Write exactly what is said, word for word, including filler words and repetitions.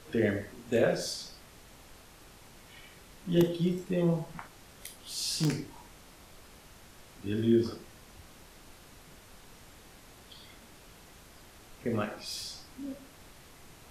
tem dez e aqui tem cinco. Beleza. O que mais?